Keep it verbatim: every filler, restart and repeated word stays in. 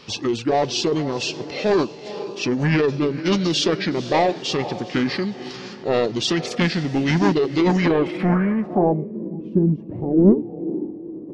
Is God setting us apart? So we have been in this section about sanctification, uh, the sanctification of the believer, that though we are free from sin's power,